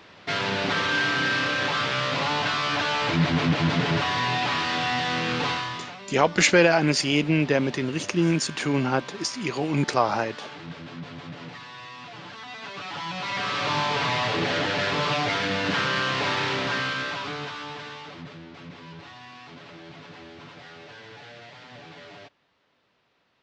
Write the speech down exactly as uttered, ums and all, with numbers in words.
Die Hauptbeschwerde eines jeden, der mit den Richtlinien zu tun hat, ist ihre Unklarheit.